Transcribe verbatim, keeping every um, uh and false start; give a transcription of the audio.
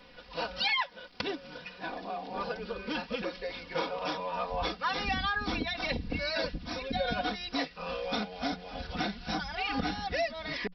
Mami,